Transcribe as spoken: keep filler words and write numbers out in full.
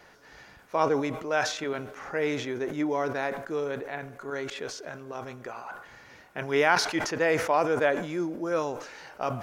Father, we bless you and praise you that you are that good and gracious and loving God. And we ask you today, Father, that you will uh,